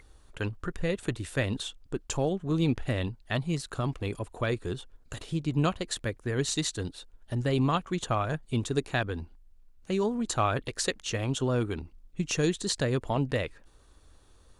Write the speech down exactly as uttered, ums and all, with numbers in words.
prepared for defence, but told William Penn and his company of Quakers that he did not expect their assistance, and they might retire into the cabin. They all retired except James Logan, who chose to stay upon deck.